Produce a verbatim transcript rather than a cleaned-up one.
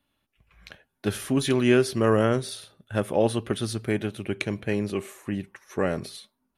The Fusiliers Marins have also participated to the campaigns of Freed France.